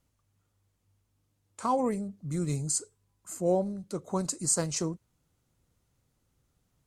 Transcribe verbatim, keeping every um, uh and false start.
Towering buildings form the quintessential